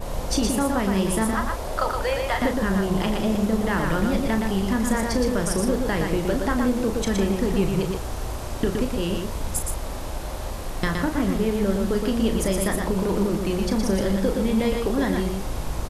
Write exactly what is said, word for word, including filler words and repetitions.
Chỉ sau vài ngày ra mắt, cổng game đã được hàng nghìn anh em đông đảo đón nhận đăng ký tham gia chơi và số lượt tải về vẫn tăng liên tục cho đến thời điểm hiện được thiết kế. Nhà phát hành game lớn với kinh nghiệm dày dặn cùng độ nổi tiếng trong giới ấn tượng nên đây cũng là lý